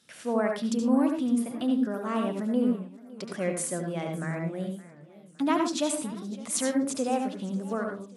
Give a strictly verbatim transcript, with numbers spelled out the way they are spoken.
Four can do more things than any girl I ever knew, declared Sylvia admiringly. And I was just thinking if the servants did everything in the world,